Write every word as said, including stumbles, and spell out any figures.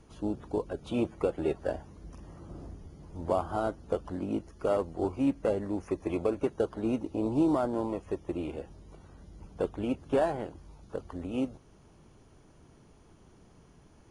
मकसूद को अचीव कर लेता है, वहाँ तकलीद का वही पहलू फितरी, बल्कि तकलीद इन्हीं मानों में फितरी है। तकलीद क्या है? तकलीद